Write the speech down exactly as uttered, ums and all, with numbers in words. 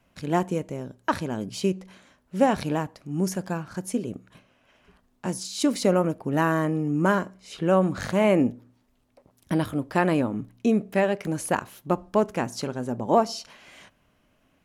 אכילת יתר, אכילה רגשית ואכילת מוסקה חצילים. אז שוב שלום לכולן, מה שלומכן? אנחנו כאן היום עם פרק נוסף בפודקאסט של רזה בראש.